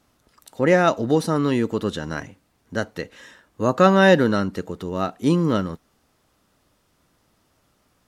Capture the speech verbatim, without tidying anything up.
こりゃお坊さんの言うことじゃない。だって若返るなんてことは因果の